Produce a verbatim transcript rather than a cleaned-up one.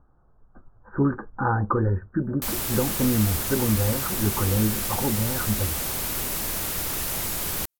Soult a un collège public d'enseignement secondaire, le collège Robert-Dailly.